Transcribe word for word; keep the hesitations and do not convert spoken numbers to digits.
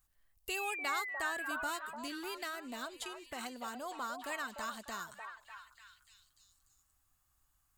તેઓ ડાક તાર વિભાગ દિલ્હીના નામચીન પહેલવાનોમાં ગણાતા હતા.